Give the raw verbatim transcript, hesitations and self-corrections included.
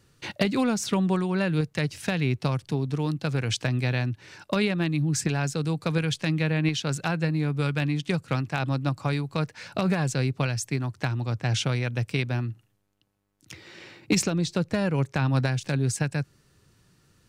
Egy olasz romboló lelőtt egy felé tartó drónt a Vörös-tengeren. A jemeni huszilázadók a Vörös-tengeren és az Adeni-öbölben is gyakran támadnak hajókat a gázai palesztinok támogatása érdekében. Iszlamista terrortámadást előzhetett